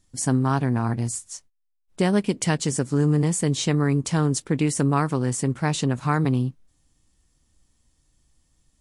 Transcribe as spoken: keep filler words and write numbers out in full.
some modern artists. Delicate touches of luminous and shimmering tones produce a marvelous impression of harmony.